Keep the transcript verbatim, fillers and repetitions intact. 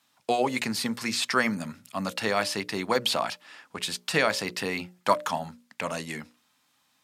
or you can simply stream them on the T I C T website, which is tict dot com dot a u.